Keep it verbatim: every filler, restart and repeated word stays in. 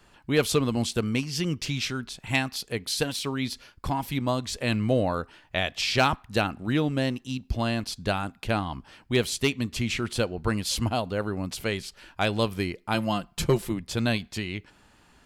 We have some of the most amazing t-shirts, hats, accessories, coffee mugs, and more at shop dot real men eat plants dot com. We have statement t-shirts that will bring a smile to everyone's face. I love the I want tofu tonight tee.